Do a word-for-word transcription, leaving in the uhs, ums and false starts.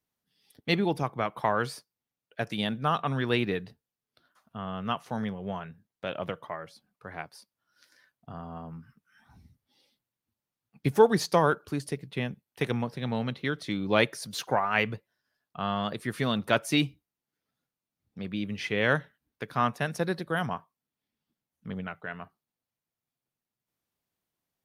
Maybe we'll talk about cars at the end, not unrelated, uh, not Formula One, but other cars, perhaps. Um, before we start, please take a chance, take a take a moment here to like, subscribe. Uh, if you're feeling gutsy, maybe even share the content. Send it to grandma. Maybe not grandma.